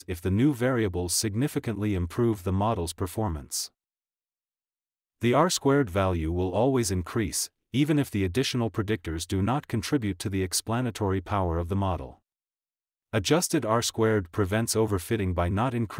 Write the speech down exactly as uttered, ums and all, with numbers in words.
if the new variables significantly improve the model's performance. The R-squared value will always increase, even if the additional predictors do not contribute to the explanatory power of the model. Adjusted R-squared prevents overfitting by not increasing